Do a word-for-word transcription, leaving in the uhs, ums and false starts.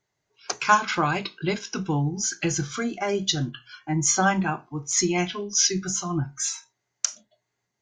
Cartwright left the Bulls as a free agent and signed up with Seattle SuperSonics.